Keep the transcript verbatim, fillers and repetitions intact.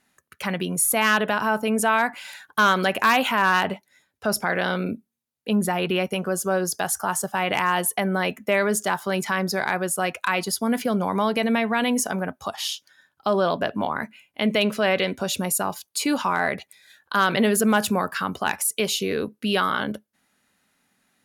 kind of being sad about how things are. Um, like I had postpartum anxiety, I think was what was best classified as. And like, there was definitely times where I was like, I just want to feel normal again in my running. So I'm going to push a little bit more. And thankfully I didn't push myself too hard. Um, and it was a much more complex issue beyond